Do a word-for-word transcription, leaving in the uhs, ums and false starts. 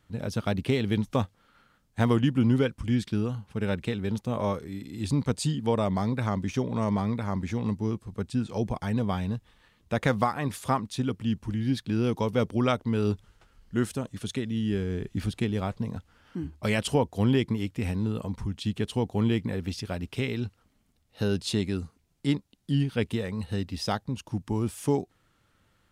Altså Radikale Venstre. Han var jo lige blevet nyvalgt politisk leder for det Radikale Venstre, og i sådan et parti, hvor der er mange, der har ambitioner, og mange, der har ambitioner både på partiets og på egne vegne, der kan vejen frem til at blive politisk leder jo godt være brolagt med løfter i forskellige, øh, i forskellige retninger. Mm. Og jeg tror grundlæggende ikke, det handlede om politik. Jeg tror grundlæggende, at hvis de Radikale havde tjekket ind i regeringen, havde de sagtens kunne både få